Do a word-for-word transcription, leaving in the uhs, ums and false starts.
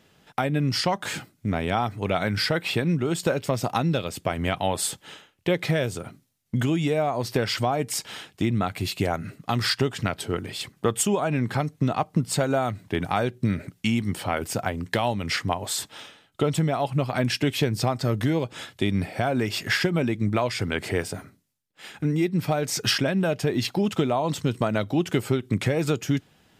Einen Schock, naja, oder ein Schöckchen löste etwas anderes bei mir aus. Der Käse. Gruyère aus der Schweiz, den mag ich gern. Am Stück natürlich. Dazu einen Kanten Appenzeller, den alten, ebenfalls ein Gaumenschmaus. Gönnte mir auch noch ein Stückchen Saint-Agur, den herrlich schimmeligen Blauschimmelkäse. Jedenfalls schlenderte ich gut gelaunt mit meiner gut gefüllten Käsetüte